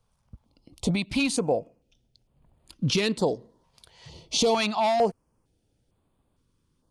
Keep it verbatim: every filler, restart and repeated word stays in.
to be peaceable, gentle, showing all